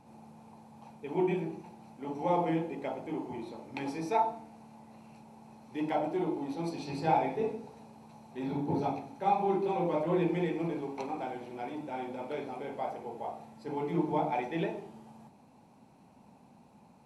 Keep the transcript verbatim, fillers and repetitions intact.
Et vous dites, le pouvoir veut décapiter l'opposition. Mais c'est ça. Décapiter l'opposition, c'est chercher à arrêter les opposants. Quand, vous, quand le patron met les noms des opposants dans les journalistes, dans les endroits, c'est pourquoi. C'est pour dire au pouvoir, arrêtez-les.